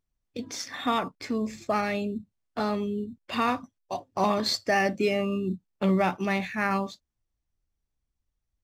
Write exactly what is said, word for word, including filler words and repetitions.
it's hard to find um park or, or stadium around my house.